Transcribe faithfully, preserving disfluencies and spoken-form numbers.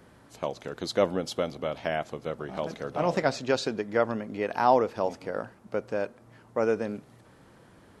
health care? Because government spends about half of every health care dollar. I don't think I suggested that government get out of health care, but that rather than